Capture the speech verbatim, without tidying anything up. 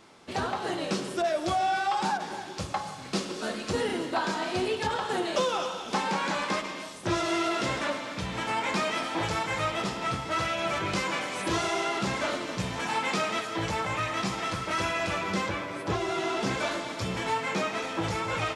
Company. Say what? But he couldn't buy any company.